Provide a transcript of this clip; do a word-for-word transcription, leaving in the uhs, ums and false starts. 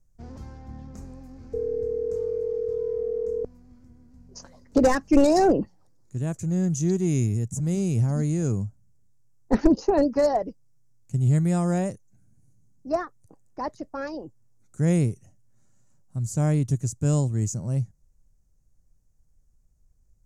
Good afternoon. Good afternoon, Judy. It's me. How are you? I'm doing good. Can you hear me all right? Yeah, got you fine. Great. I'm sorry you took a spill recently.